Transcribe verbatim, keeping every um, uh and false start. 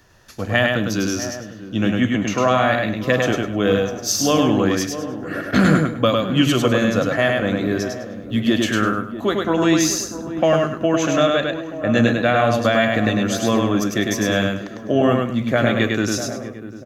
What happens is, you know, you can try and catch it with slow release, but usually what ends up happening is you get your quick release part, portion of it, and then it dials back, and then your slow release kicks in, or you kind of get this